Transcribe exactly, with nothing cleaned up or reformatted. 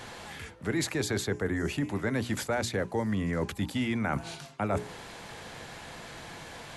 Βρίσκεσαι σε περιοχή που δεν έχει φτάσει ακόμη η οπτική ίνα, αλλά